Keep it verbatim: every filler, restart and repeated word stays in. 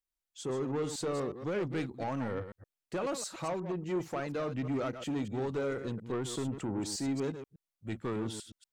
So it was a very big honor. Tell us, how did you find out? Did you actually go there in person to receive it? Because